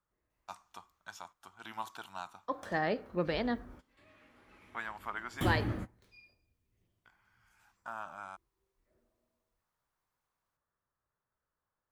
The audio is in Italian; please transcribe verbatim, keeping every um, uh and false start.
Esatto, esatto, rima alternata. Ok, va bene. Vogliamo fare così? Vai. Ah, ah.